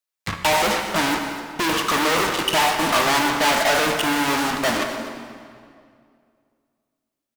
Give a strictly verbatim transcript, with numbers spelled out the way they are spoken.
At this point, he was promoted to captain alongside other junior lieutenants.